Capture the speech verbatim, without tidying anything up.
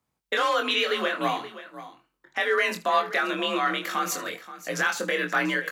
It all immediately went wrong. Heavy rains bogged down the Ming army constantly, exacerbated by near